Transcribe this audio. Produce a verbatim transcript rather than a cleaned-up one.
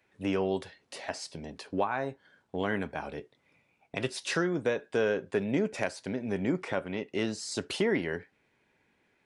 the Old Testament. Why learn about it? And it's true that the, the New Testament and the New Covenant is superior